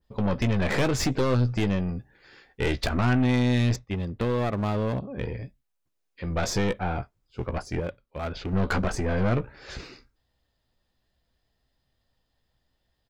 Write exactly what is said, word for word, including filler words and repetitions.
como tienen ejércitos, tienen eh, chamanes, tienen todo armado eh, en base a su capacidad o a su no capacidad de ver.